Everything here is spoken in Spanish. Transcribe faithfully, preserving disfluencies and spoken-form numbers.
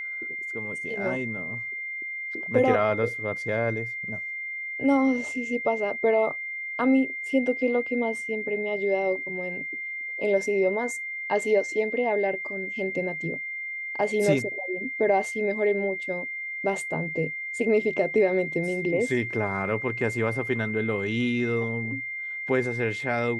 Es como que, Sí, no. ay, no. Me Pero tiraba los parciales. No. no, sí, sí pasa, pero a mí siento que lo que más siempre me ha ayudado como en, en los idiomas ha sido siempre hablar con gente nativa. Así no Sí, sepa bien, pero así mejoré mucho, bastante, significativamente mi inglés. sí, claro, porque así vas afinando el oído. Puedes hacer shadow